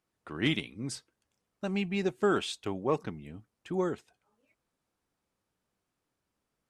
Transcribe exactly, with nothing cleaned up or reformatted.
Greetings! Let me be the first to welcome you to Earth.